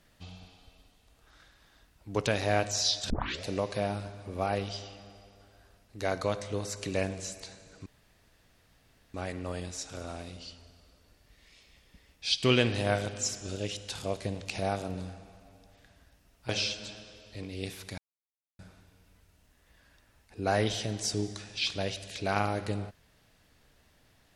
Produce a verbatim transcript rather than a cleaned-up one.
Butterherz streicht locker, weich, gar gottlos glänzt mein neues Reich. Stullenherz bricht trocken Kerne, öscht in ew'ger. Leichenzug schleicht klagend